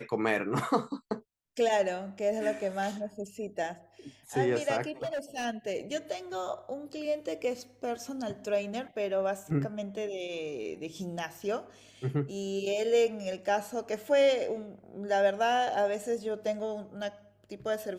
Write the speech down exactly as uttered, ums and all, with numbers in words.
comer, ¿no? Claro, que es lo que más necesitas. Sí, Ay, mira, qué exacto. interesante. Yo tengo un cliente que es personal trainer, pero Mm, básicamente de, de gimnasio. ujú, Y él en el caso que fue, un- la verdad, a veces yo tengo un una tipo de servicio